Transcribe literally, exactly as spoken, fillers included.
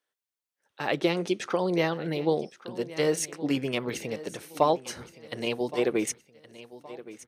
Uh, again, keep scrolling down, enable the disk, leaving everything at the default, enable database